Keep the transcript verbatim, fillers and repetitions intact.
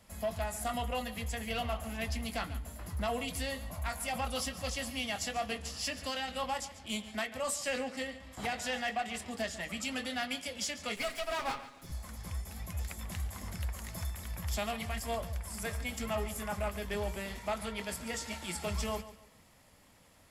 Pokaz samobrony przed wieloma przeciwnikami. Na ulicy akcja bardzo szybko się zmienia, trzeba być szybko reagować i najprostsze ruchy jakże najbardziej skuteczne. Widzimy dynamikę i szybkość. Wielkie brawa! Szanowni Państwo, w zetknięciu na ulicy naprawdę byłoby bardzo niebezpiecznie i skończyło